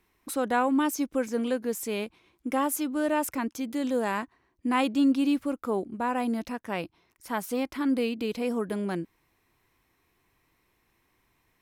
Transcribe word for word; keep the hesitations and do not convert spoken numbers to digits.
संसदआव मासिफोरजों लोगोसे गासिबो राजखान्थि दोलोआ नायदिंगिरिफोरखौ बारायनो थाखाय सासे थान्दै दैथायहरदोंमोन।